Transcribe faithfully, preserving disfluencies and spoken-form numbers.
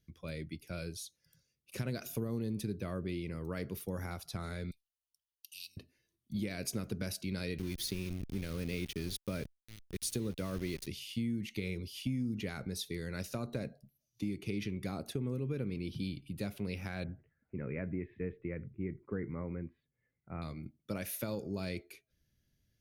play because he kind of got thrown into the derby, you know, right before halftime. And yeah, it's not the best United we've seen, you know, in ages, but it's still a derby. It's a huge game, huge atmosphere. And I thought that the occasion got to him a little bit. I mean, he he definitely had, you know, he had the assist. He had he had great moments. Um, but I felt like